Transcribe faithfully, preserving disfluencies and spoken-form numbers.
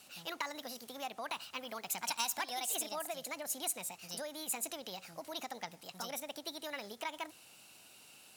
ਇਹਨੂੰ ਟਾਲਣ ਦੀ ਕੋਸ਼ਿਸ਼ ਕੀਤੀ ਕਿ ਇਹ ਰਿਪੋਰਟ ਹੈ ਐਂਡ ਵੀ ਡੋਂਟ ਐਕਸੈਪਟ। ਅੱਛਾ ਐਸ ਪਰ ਯੂਰ ਐਕਸਪੀਰੀਅੰਸ ਇਸ ਰਿਪੋਰਟ ਦੇ ਵਿੱਚ ਨਾ ਜੋ ਸੀਰੀਅਸਨੈਸ ਹੈ, ਜੋ ਇਹਦੀ ਸੈਂਸਿਟੀਵਿਟੀ ਹੈ, ਉਹ ਪੂਰੀ ਖਤਮ ਕਰ ਦਿੱਤੀ ਹੈ ਕਾਂਗਰਸ ਨੇ। ਕੀਤੀ ਕੀਤੀ ਉਹਨਾਂ ਨੇ ਲੀਕ ਕਰਾ ਕੇ ਕਰ